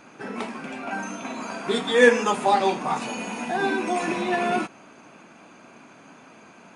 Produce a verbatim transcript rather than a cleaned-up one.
Begin the final battle.